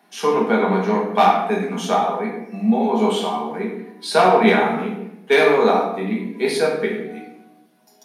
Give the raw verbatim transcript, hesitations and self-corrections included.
sono per la maggior parte dinosauri, mosasauri, sauriani, pterodattili e serpenti.